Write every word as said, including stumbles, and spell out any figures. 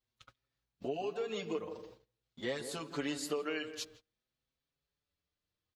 모든 입으로 예수 그리스도를